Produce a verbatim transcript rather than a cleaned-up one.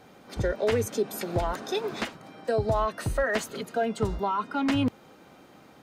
Always keeps locking. The lock first, it's going to lock on me.